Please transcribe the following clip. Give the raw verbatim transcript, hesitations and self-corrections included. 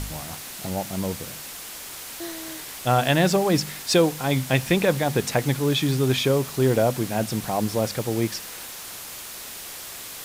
I won't, I'm over it. Uh, and as always, so I, I think I've got the technical issues of the show cleared up. We've had some problems the last couple of weeks.